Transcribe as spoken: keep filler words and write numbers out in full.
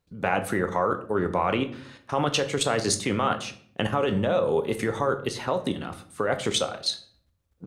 bad for your heart or your body, how much exercise is too much, and how to know if your heart is healthy enough for exercise.